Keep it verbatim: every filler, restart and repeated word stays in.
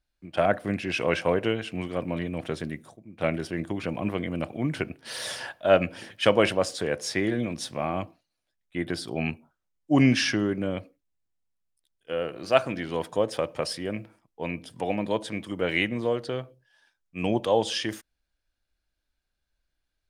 Guten Tag wünsche ich euch heute. Ich muss gerade mal hier noch das in die Gruppen teilen, deswegen gucke ich am Anfang immer nach unten. Ähm, ich habe euch was zu erzählen und zwar geht es um unschöne, äh, Sachen, die so auf Kreuzfahrt passieren und warum man trotzdem drüber reden sollte. Notausschiffe